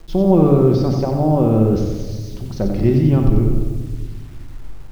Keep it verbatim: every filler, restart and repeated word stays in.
Son, euh, sincèrement, euh, je trouve que ça grésille un peu.